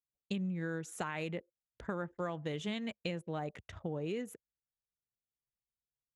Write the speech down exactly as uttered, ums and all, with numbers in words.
in your side peripheral vision is like toys